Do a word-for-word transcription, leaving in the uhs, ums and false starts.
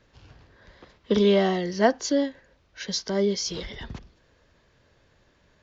реализация шестая серия